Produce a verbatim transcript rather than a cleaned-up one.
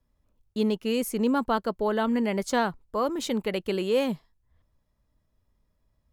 இன்னிக்கு சினிமா பாக்க போலாம்னு நெனச்சா பெர்மிஷன் கிடைக்கலையே.